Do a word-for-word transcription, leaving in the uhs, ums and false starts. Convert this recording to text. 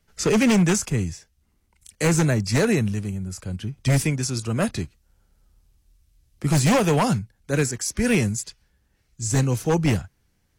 So even in this case, as a Nigerian living in this country, do you think this is dramatic? Because you are the one that has experienced xenophobia